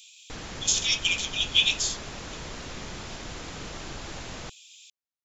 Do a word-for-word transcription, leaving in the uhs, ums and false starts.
Escape in a couple of minutes.